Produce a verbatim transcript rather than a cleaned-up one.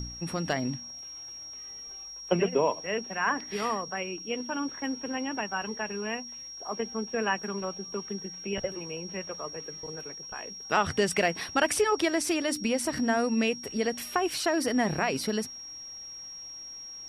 Fontein. Inderdaad. Dis reg, ja, by een van ons gunstelinge by Warm Karoo, is altyd van so lekker om daar te stop en te speel, en die mense het ook altyd 'n wonderlike tyd. Ag, dis great. Maar ek sien ook julle sê julle is besig nou met, julle het vyf shows in 'n ry, so julle is